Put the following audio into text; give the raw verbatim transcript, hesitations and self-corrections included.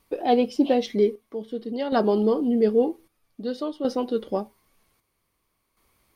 Alexis Bachelay, pour soutenir l'amendement numéro deux cent soixante-trois.